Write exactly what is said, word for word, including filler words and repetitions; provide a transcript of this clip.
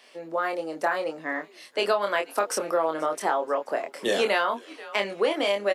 and whining and dining her. They go and, like, fuck some girl in a motel real quick, yeah. you know? And women, when